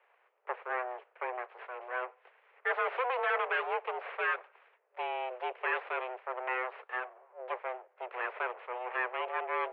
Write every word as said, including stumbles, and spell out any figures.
performs pretty much the same way. Also, it should be noted that you can set the D P I setting for the mouse at different D P I settings. So you have eight hundred,